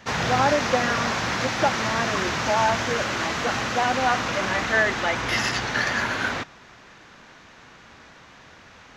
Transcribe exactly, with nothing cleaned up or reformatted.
watered down, put something on in the closet, and I got, got up and I heard like